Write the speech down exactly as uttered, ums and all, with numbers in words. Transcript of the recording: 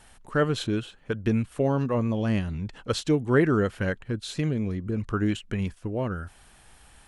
Crevices had been formed on the land. A still greater effect had seemingly been produced beneath the water.